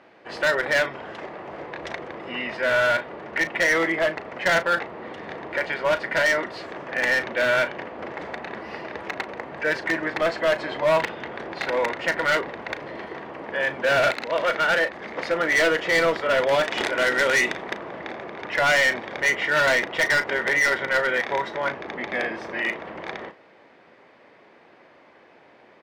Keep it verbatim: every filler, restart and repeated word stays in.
Start with him. He's a good coyote hunt trapper, catches lots of coyotes, and uh, does good with muskrats as well. So check him out. And uh, while I'm at it, some of the other channels that I watch that I really try and make sure I check out their videos whenever they post one, because they